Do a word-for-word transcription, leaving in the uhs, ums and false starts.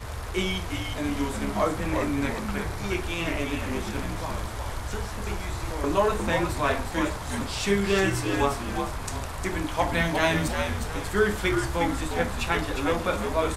E, E, and then yours is going to open, and then they're going to click E again, and then yours is going to close. So this can be used for a lot of things like first-person shooters, or even top-down games. It's very flexible, you just have to change it a little bit for those